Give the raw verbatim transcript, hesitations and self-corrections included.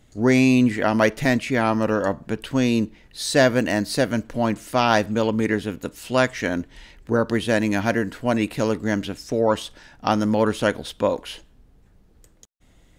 range on my tensiometer of between seven and seven point five millimeters of deflection, representing one hundred twenty kilograms of force on the motorcycle spokes.